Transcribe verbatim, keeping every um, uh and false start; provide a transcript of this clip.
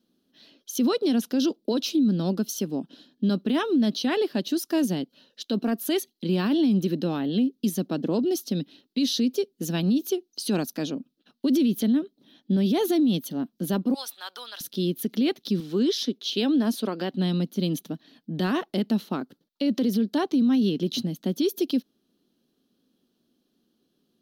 Сегодня расскажу очень много всего, но прямо в начале хочу сказать, что процесс реально индивидуальный, и за подробностями пишите, звоните, все расскажу. Удивительно, но я заметила, запрос на донорские яйцеклетки выше, чем на суррогатное материнство. Да, это факт. Это результаты и моей личной статистики.